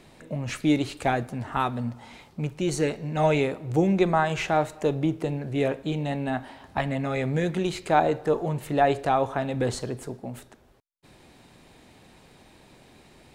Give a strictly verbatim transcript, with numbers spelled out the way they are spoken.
und Schwierigkeiten haben. Mit dieser neuen Wohngemeinschaft bieten wir ihnen eine neue Möglichkeit und vielleicht auch eine bessere Zukunft.